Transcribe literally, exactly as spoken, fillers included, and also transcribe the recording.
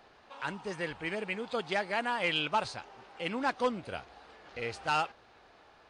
Antes del primer minuto ya gana el Barça en una contra. Está